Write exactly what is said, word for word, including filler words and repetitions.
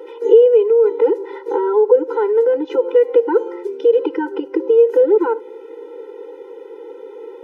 ඒ වෙනුවට ඔයගොල්ලෝ කන්න ගන්න චොක්ලට් එකක් කිරි ටිකක් එක්ක තියකලා